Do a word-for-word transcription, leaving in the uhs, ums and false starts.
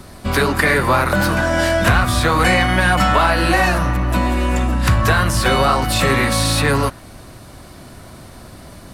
Пылкой во рту, да все время болел, танцевал через силу.